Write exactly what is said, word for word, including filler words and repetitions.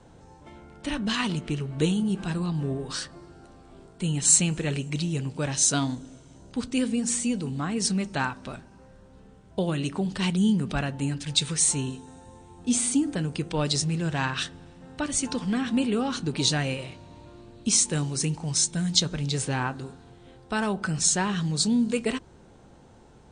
Trabalhe pelo bem e para o amor. Tenha sempre alegria no coração por ter vencido mais uma etapa. Olhe com carinho para dentro de você e sinta no que podes melhorar para se tornar melhor do que já é. Estamos em constante aprendizado para alcançarmos um degrau